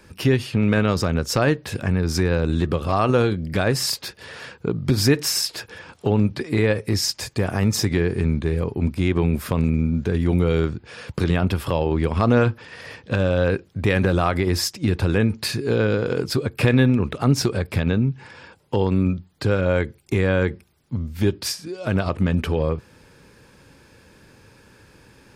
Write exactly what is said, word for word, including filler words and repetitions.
Kirchenmänner seiner Zeit, eine sehr liberale Geist besitzt. Und er ist der Einzige in der Umgebung von der junge, brillante Frau Johanne, äh, der in der Lage ist, ihr Talent äh, zu erkennen und anzuerkennen. Und äh, er wird eine Art Mentor.